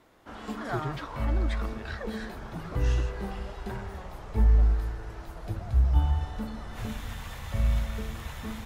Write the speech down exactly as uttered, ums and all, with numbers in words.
嘴真长，还那么长，看着合适。